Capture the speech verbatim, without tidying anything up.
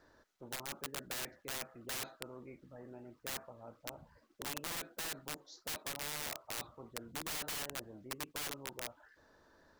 तो वहाँ पे जब बैठ के आप याद करोगे कि भाई मैंने क्या पढ़ा था, तो मुझे लगता है बुक्स का पढ़ा आपको जल्दी याद आएगा, जल्दी रिकॉल होगा।